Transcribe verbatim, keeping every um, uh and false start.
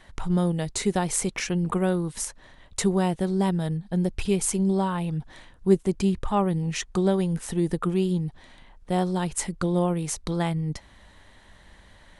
Pomona, to thy citron groves, to where the lemon and the piercing lime, with the deep orange glowing through the green, their lighter glories blend.